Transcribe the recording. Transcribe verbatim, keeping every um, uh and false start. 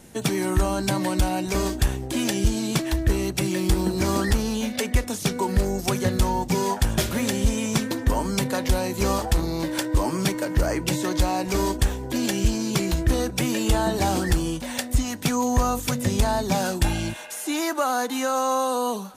If we run, I'm on a low key. Baby, you know me. They get us to go move where you no go. Green, come make a drive your mm, come make a drive this so jalo. Baby, allow me tip you off with the alawi. See body, oh.